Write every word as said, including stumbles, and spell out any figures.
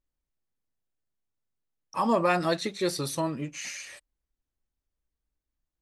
Ama ben açıkçası son üç